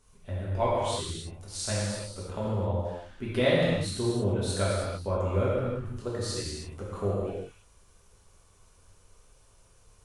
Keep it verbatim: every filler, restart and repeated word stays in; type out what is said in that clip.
and hypocrisy of the saints of the Commonwealth began to be still more disgusted by the open profligacy of the court.